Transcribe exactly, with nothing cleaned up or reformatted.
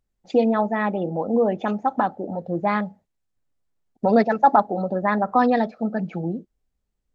chia nhau ra để mỗi người chăm sóc bà cụ một thời gian. Mỗi người chăm sóc bà cụ một thời gian và coi như là không cần chú ý.